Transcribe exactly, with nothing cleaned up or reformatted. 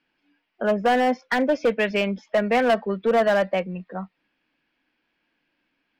Les dones han de ser presents també en la cultura de la tècnica.